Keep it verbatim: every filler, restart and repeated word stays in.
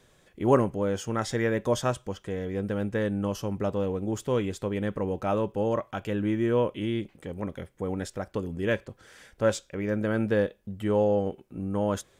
Y bueno, pues una serie de cosas pues que evidentemente no son plato de buen gusto, y esto viene provocado por aquel vídeo y que bueno, que fue un extracto de un directo. Entonces, evidentemente yo no estoy